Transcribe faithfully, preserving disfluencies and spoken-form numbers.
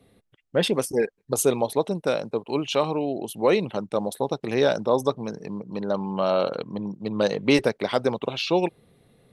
ماشي، بس بس المواصلات، انت انت بتقول شهر واسبوعين، فانت مواصلاتك اللي هي انت قصدك من من لما من من بيتك لحد ما تروح الشغل،